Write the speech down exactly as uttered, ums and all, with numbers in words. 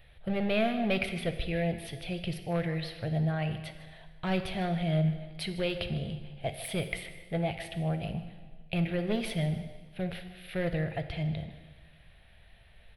When the man makes his appearance to take his orders for the night, I tell him to wake me at six the next morning and release him from f- further attendance.